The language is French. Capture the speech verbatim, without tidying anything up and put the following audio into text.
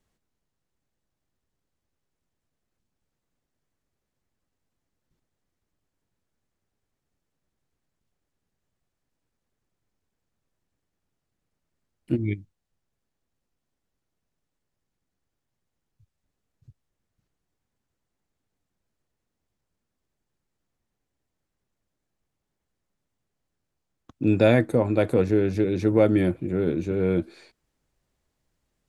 Oui. D'accord, d'accord, je, je, je vois mieux. Je, je,